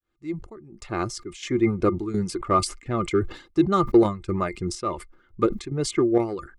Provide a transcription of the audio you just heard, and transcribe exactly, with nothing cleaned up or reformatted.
The important task of shooting doubloons across the counter did not belong to Mike himself, but to Mister Waller.